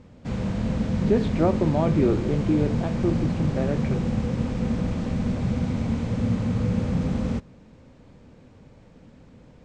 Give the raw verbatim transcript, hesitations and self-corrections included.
Just drop a module into your macro system directory.